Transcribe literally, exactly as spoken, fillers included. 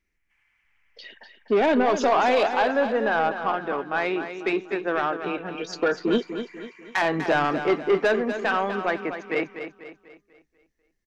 Yeah, no, so I, I live in a condo. My space is around eight hundred square feet, and um, it, it doesn't sound like it's big